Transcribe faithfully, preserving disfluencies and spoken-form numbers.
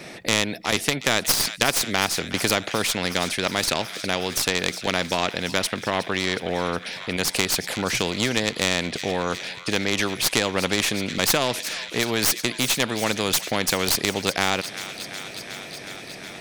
And I think that's that's massive, because I've personally gone through that myself. And I would say, like, when I bought an investment property, or in this case a commercial unit, and or did a major scale renovation myself, it was each and every one of those points I was able to add